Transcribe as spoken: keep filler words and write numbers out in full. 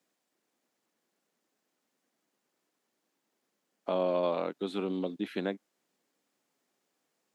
آه جزر المالديف هناك